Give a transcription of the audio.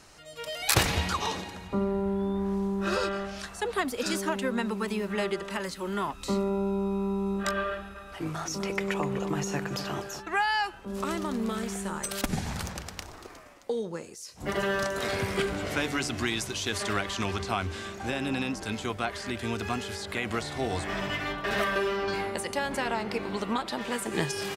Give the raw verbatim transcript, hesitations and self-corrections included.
Sometimes it is hard to remember whether you have loaded the pellet or not. I must take control of my circumstance. Hurrah! I'm on my side. Always. Favour is a breeze that shifts direction all the time. Then, in an instant, you're back sleeping with a bunch of scabrous whores. As it turns out, I'm capable of much unpleasantness.